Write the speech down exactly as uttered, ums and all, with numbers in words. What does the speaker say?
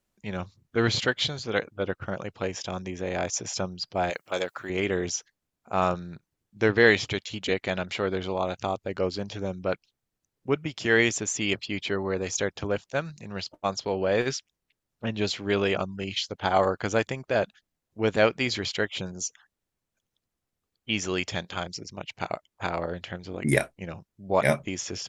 you know, the restrictions that are that are currently placed on these A I systems by by their creators, um, they're very strategic, and I'm sure there's a lot of thought that goes into them, but would be curious to see a future where they start to lift them in responsible ways and just really unleash the power. Because I think that without these restrictions, easily ten times as much power power in terms of like, Yeah, you know, what yeah. these systems